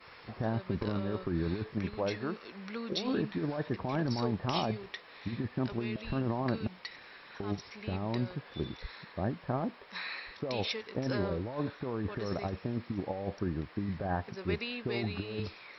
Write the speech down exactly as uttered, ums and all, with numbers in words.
Pass it down there for your listening pleasure. Or if you're like a client of mine, Todd, you just simply turn it on at night and go down to sleep. Right, Todd? So, anyway, long story short, I thank you all for your feedback. It's, it's very, so very good